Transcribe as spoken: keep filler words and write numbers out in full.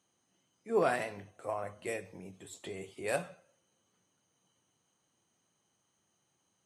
You ain't gonna get me to stay here.